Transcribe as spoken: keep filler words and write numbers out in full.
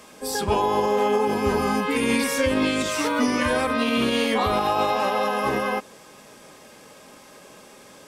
svou písničku jarní